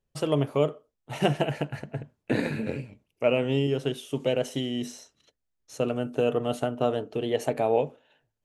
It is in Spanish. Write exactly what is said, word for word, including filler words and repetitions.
hacer lo mejor. Para mí, yo soy súper así, s- solamente Romeo Santos Aventura y ya se acabó.